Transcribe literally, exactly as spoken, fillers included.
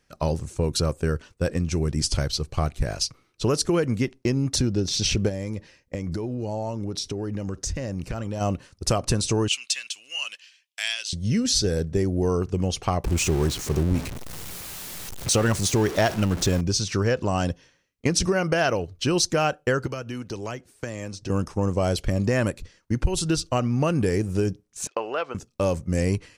all the folks out there that enjoy these types of podcasts. So let's go ahead and get into the shebang and go along with story number ten, counting down the top ten stories from ten to one, as you said they were the most popular stories for the week. Starting off with the story at number ten, this is your headline. Instagram battle, Jill Scott, Erykah Badu delight fans during coronavirus pandemic. We posted this on Monday, the eleventh of May,